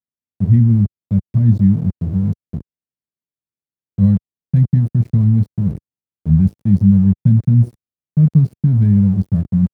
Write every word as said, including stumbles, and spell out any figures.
He will baptize you of the Holy Spirit. Lord, thank you for showing us the way. In this season of repentance, help us to avail of the sacrament